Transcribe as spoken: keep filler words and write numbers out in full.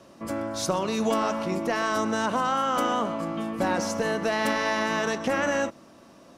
Slowly walking down the hall, faster than a cannon.